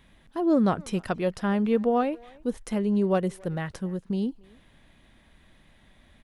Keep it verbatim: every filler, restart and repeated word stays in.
I will not take up your time, dear boy, with telling you what is the matter with me.